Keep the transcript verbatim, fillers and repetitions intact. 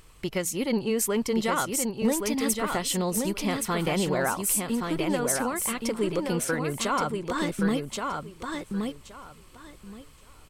Because you didn't use LinkedIn because Jobs. You didn't use LinkedIn, LinkedIn has jobs. professionals LinkedIn you can't find anywhere else, you can't including find anywhere those who aren't actively looking for a new job, but might job, but might